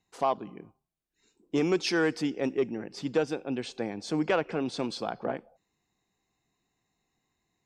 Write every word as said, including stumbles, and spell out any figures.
follow you. Immaturity and ignorance. He doesn't understand. So we got to cut him some slack, right?